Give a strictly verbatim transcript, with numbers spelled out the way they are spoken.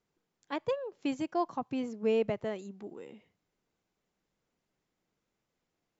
I think physical copy is way better than E-book eh